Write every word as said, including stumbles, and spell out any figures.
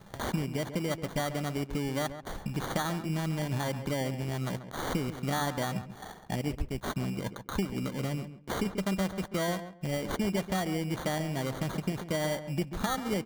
Snyggaste löpartägarna vi provat. Designen med den här dragningen och kursvärden är riktigt snygg och cool. Och den sitter fantastiskt bra. Eh, snygga färger i designer. Och sen så finns det detaljer